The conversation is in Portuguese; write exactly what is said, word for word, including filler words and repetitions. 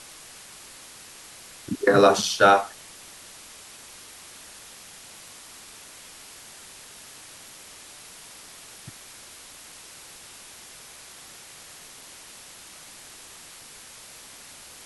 Relaxar.